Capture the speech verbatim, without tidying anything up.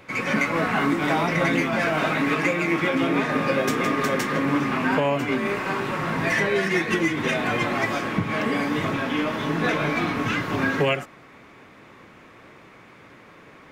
कौन वर्ष